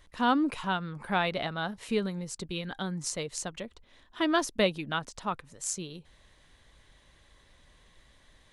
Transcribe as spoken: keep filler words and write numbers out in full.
"Come, come," cried Emma, feeling this to be an unsafe subject. "I must beg you not to talk of the sea."